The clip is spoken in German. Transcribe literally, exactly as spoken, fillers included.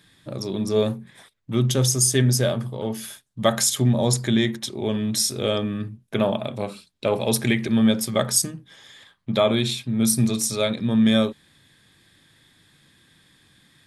Also unser Wirtschaftssystem ist ja einfach auf Wachstum ausgelegt und ähm, genau, einfach darauf ausgelegt, immer mehr zu wachsen. Und dadurch müssen sozusagen immer mehr